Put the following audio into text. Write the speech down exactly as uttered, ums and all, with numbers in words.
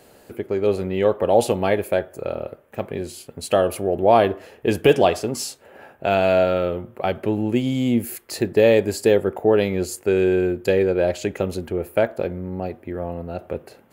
specifically those in New York, but also might affect uh, companies and startups worldwide, is BitLicense. Uh, I believe today, this day of recording, is the day that it actually comes into effect. I might be wrong on that, but